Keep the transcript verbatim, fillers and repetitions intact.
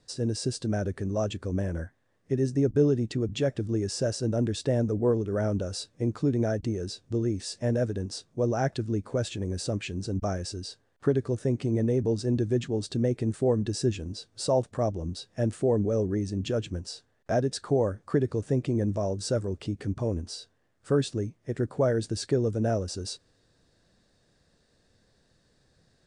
in a systematic and logical manner. It is the ability to objectively assess and understand the world around us, including ideas, beliefs, and evidence, while actively questioning assumptions and biases. Critical thinking enables individuals to make informed decisions, solve problems, and form well-reasoned judgments. At its core, critical thinking involves several key components. Firstly, it requires the skill of analysis.